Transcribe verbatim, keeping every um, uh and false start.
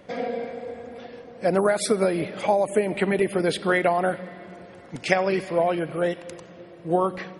and the rest of the Hall of Fame committee for this great honor, and Kelly for all your great work.